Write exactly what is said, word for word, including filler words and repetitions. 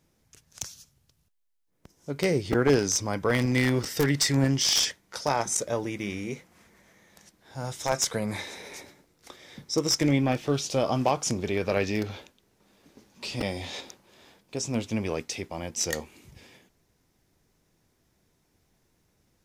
Okay, here it is, my brand new thirty-two inch class L E D uh, flat screen. So this is going to be my first uh, unboxing video that I do. Okay, I'm guessing there's going to be like tape on it, so